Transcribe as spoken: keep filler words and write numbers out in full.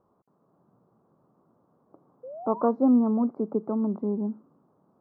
покажи мне мультики том и джерри